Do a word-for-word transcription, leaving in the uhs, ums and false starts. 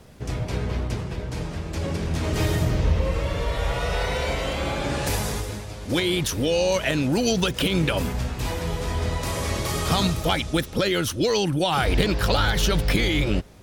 Wage war and rule the kingdom. Come fight with players worldwide in Clash of Kings.